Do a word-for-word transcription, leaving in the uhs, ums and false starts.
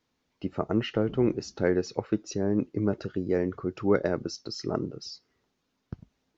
Die Veranstaltung ist Teil des offiziellen immateriellen Kulturerbes des Landes.